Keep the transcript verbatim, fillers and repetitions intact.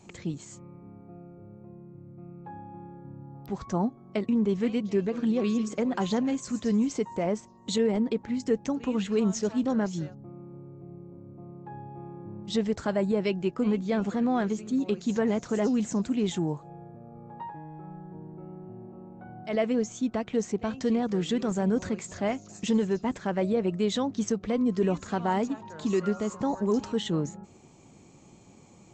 actrice. Pourtant, elle, une des vedettes de Beverly Hills, n'a jamais soutenu cette thèse. Je n'ai plus de temps pour jouer une série dans ma vie. Je veux travailler avec des comédiens vraiment investis et qui veulent être là où ils sont tous les jours. Elle avait aussi taclé ses partenaires de jeu dans un autre extrait. Je ne veux pas travailler avec des gens qui se plaignent de leur travail, qui le détestent ou autre chose.